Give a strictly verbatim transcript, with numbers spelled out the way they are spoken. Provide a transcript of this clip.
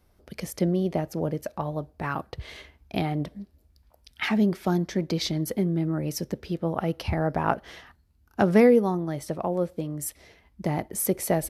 because to me, that's what it's all about. And having fun traditions and memories with the people I care about. A very long list of all the things that success